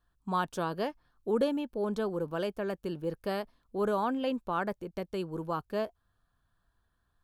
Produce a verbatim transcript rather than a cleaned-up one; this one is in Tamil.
மாற்றாக, உடெமி போன்ற ஒரு வலைத்தளத்தில் விற்க ஒரு ஆன்லைன் பாடத்திட்டத்தை உருவாக்க.